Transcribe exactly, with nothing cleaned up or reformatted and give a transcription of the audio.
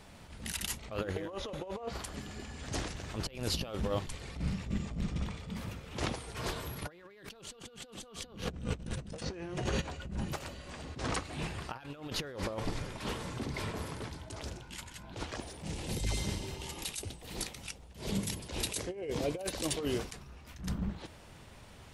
Oh, they're here. What's above us? I'm taking this chug, bro. Right here, right here. Toast, toast, toast, toast, toast, toast. I see him. I have no material, bro. Here, I got some for you.